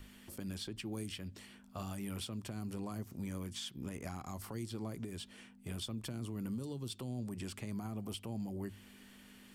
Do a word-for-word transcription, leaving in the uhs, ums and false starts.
In a situation, uh, you know, sometimes in life, you know, it's, I'll phrase it like this, you know, sometimes we're in the middle of a storm, we just came out of a storm, or we're